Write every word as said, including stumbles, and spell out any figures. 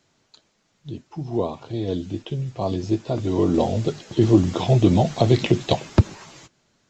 Les pouvoirs réels détenus par les États de Hollande évoluent grandement avec le temps.